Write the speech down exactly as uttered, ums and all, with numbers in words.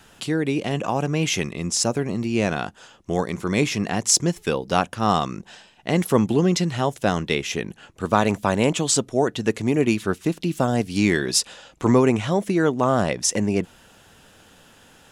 Security and automation in Southern Indiana. More information at smithville dot com. And from Bloomington Health Foundation, providing financial support to the community for fifty-five years, promoting healthier lives and the